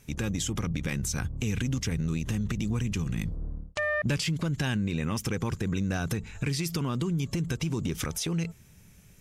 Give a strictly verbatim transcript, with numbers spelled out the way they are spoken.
di sopravvivenza e riducendo i tempi di guarigione. Da cinquanta anni le nostre porte blindate resistono ad ogni tentativo di effrazione